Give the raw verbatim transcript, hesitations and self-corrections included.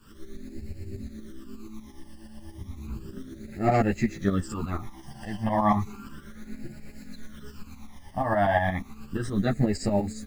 Oh, the choo-choo jelly's still there. Ignore them. Alright. This will definitely solve